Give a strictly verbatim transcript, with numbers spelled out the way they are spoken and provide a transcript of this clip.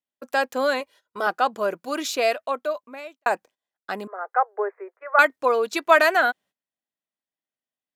रावता थंय म्हाका भरपूर शॅर ऑटो मेळटात आनी म्हाका बसीची वाट पळोवची पडना.